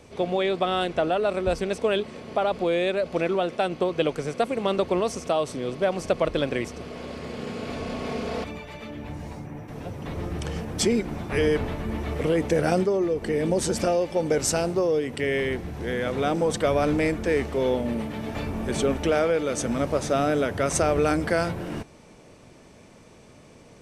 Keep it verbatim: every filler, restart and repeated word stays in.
Cómo ellos van a entablar las relaciones con él para poder ponerlo al tanto de lo que se está firmando con los Estados Unidos. Veamos esta parte de la entrevista. Sí, eh, reiterando lo que hemos estado conversando y que eh, hablamos cabalmente con el señor Claver la semana pasada en la Casa Blanca.